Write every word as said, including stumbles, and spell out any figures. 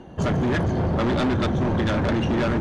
सकती है। अभी अन्य तथ्यों की जानकारी की जा रही है।